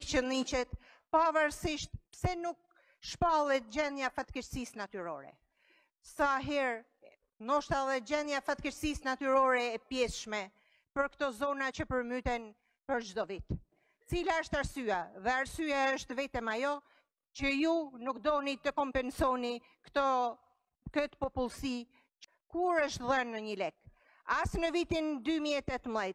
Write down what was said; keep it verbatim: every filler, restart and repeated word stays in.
që niqet, pavarësisht pse nuk shpallet gjendja fatkeqësisë natyrore. Sa herë, ndoshta edhe gjendja fatkeqësisë natyrore e pjesshme për këto zona që përmyten për çdo vit. Cila është arsyeja? Dhe arsyeja është vetëm ajo që ju nuk doni të kompensoni këto këtë popullsi kur është dhënë në një lek. As në vitin dy mijë e tetëmbëdhjetë,